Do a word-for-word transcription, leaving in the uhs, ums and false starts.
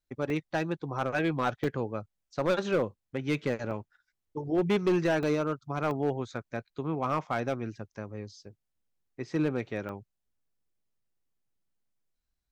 पर एक टाइम में तुम्हारा भी मार्केट होगा। समझ रहे हो मैं ये कह रहा हूँ। तो वो भी मिल जाएगा यार, और तुम्हारा वो हो सकता है, तो तुम्हें वहां फायदा मिल सकता है भाई उससे। इसीलिए मैं कह रहा हूँ।